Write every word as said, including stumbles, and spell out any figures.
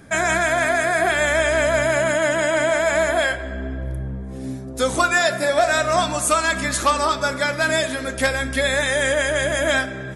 تو خودت ولا راموسانکش خالا برگردن اجم کرم که